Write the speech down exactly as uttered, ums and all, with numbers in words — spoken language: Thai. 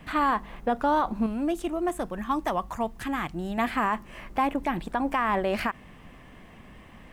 ค่ะแล้วก็ไม่คิดว่ามาเสิร์ฟบนห้องแต่ว่าครบขนาดนี้นะคะได้ทุกอย่างที่ต้องการเลยค่ะ